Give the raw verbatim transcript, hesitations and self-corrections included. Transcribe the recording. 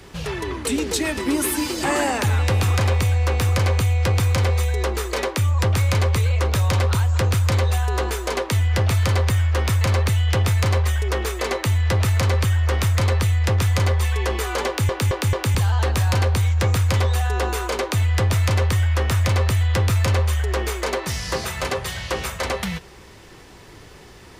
D J B C M